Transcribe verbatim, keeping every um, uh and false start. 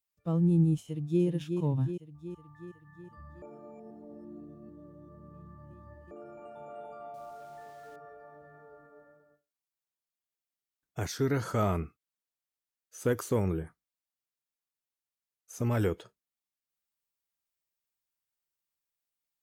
В исполнении Сергея Рыжкова. Ашира Хан. Sex Only. Самолет.